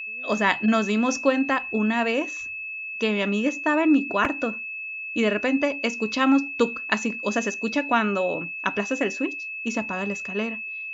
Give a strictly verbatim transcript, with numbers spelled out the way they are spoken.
O sea, nos dimos cuenta una vez que mi amiga estaba en mi cuarto y de repente escuchamos tuc, así, o sea, se escucha cuando aplastas el switch y se apaga la escalera.